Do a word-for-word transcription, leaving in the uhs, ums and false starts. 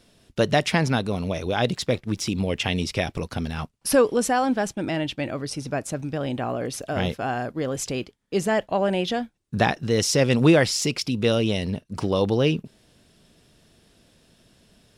But that trend's not going away. I'd expect we'd see more Chinese capital coming out. So LaSalle Investment Management oversees about seven billion dollars of right. uh, real estate. Is that all in Asia? That the seven, we are sixty billion dollars globally.